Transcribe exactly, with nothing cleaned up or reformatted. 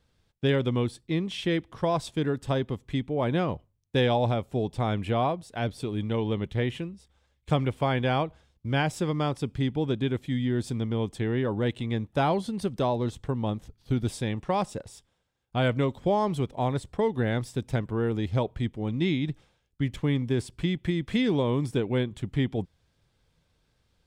They are the most in-shape CrossFitter type of people I know. They all have full-time jobs, absolutely no limitations. Come to find out, massive amounts of people that did a few years in the military are raking in thousands of dollars per month through the same process. I have no qualms with honest programs to temporarily help people in need between this P P P loans that went to people